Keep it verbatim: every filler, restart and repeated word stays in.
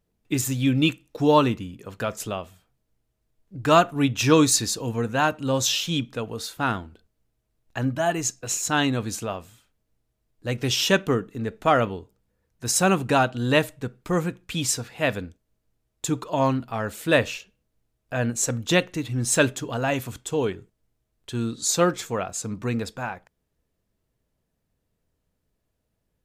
is the unique quality of God's love. God rejoices over that lost sheep that was found, and that is a sign of His love. Like the shepherd in the parable, the Son of God left the perfect peace of heaven, took on our flesh, and subjected Himself to a life of toil, to search for us and bring us back.